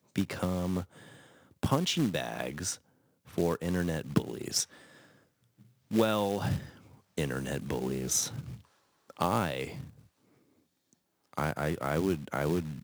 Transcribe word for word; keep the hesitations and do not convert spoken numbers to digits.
become punching bags for internet bullies. Well, internet bullies. I, I, I, I would, I would